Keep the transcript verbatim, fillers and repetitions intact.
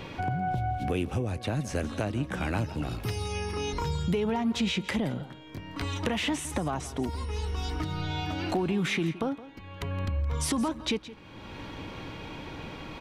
वैभवाच्या जरतारी खाणाखुणा, देवळांची शिखरं, प्रशस्त वास्तू, कोरीव शिल्प, सुबक चित्र